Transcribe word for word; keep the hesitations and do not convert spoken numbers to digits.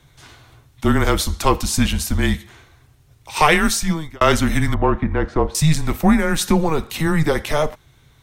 They're going to have some tough decisions to make. Higher ceiling guys are hitting the market next offseason. The 49ers still want to carry that cap